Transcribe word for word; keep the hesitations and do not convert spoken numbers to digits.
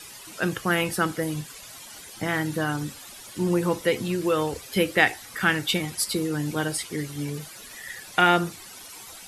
and playing something. And um, we hope that you will take that kind of chance too and let us hear you. Um,